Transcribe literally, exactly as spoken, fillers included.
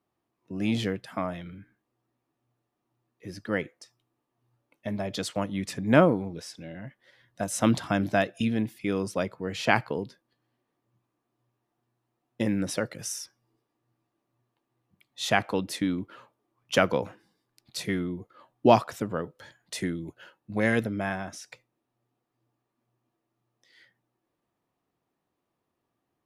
leisure time is great. And I just want you to know, listener, that sometimes that even feels like we're shackled in the circus. Shackled to juggle, to walk the rope, to wear the mask.